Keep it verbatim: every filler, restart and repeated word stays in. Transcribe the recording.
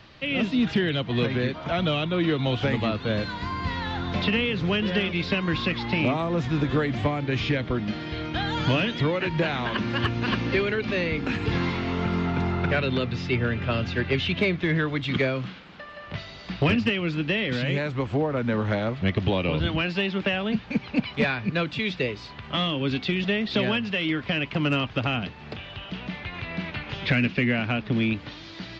I see you tearing up a little Thank bit. You. I know. I know you're emotional Thank about you. that. Today is Wednesday, December sixteenth. Oh, listen to the great Vonda Shepard. What? Throwing it down. Doing her thing. God, I'd love to see her in concert. If she came through here, would you go? Wednesday was the day, right? She has before, and I never have. Make a blood oath. Was it Wednesdays with Allie? Yeah, no, Tuesdays. Oh, was it Tuesday? So yeah. Wednesday, you were kind of coming off the high. Trying to figure out how can we